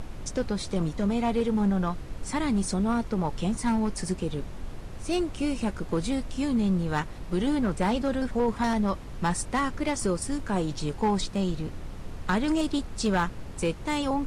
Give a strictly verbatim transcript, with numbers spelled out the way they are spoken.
人として認められるものの、さらにその後も研鑽を続ける。せんきゅうひゃくごじゅうきゅうねんにはブルーのザイドルフォーハーのマスタークラスを数回受講している。アルゲリッチは絶対音